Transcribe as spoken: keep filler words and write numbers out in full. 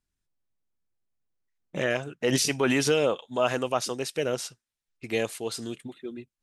É, ele simboliza uma renovação da esperança, que ganha força no último filme.